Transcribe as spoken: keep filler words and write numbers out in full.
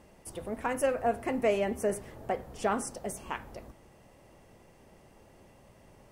It's different kinds of, of conveyances, but just as hectic.